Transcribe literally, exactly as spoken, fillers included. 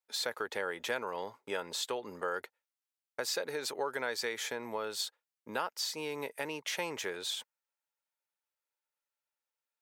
Secretary-General Jens Stoltenberg, has said his organization was not seeing any changes